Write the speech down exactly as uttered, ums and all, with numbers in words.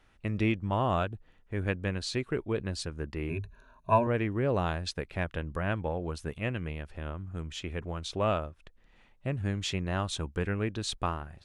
Indeed, Maud, who had been a secret witness of the deed, already realized that Captain Bramble was the enemy of him whom she had once loved, and whom she now so bitterly despised.